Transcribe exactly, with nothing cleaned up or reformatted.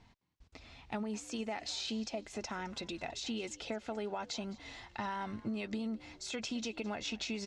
And we see that she takes the time to do that. She is carefully watching, um, you know, being strategic in what she chooses